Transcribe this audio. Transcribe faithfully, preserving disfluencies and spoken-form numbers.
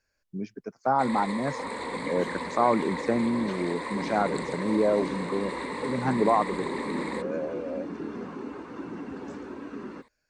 مش بتتفاعل مع الناس آآ كتفاعل إنساني وفي مشاعر إنسانية وبن وبنهنّي بعض بال